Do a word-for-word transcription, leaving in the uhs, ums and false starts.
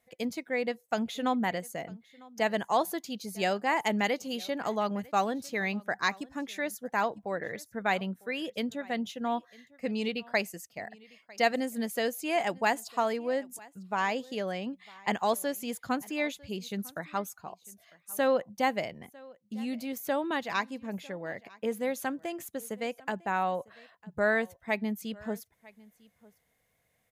Integrative Functional Medicine. Devin also teaches yoga and meditation along with volunteering for Acupuncturists Without Borders, providing free interventional community crisis care. Devin is an associate at West Hollywood's Vi Healing and also sees concierge patients for house calls. So, Devin, you do so much acupuncture work. Is there something specific about birth, pregnancy, post